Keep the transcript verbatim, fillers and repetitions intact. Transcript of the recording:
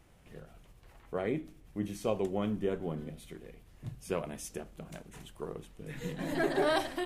Kara, right? We just saw the one dead one yesterday. So, and I stepped on it, which was gross, but you know.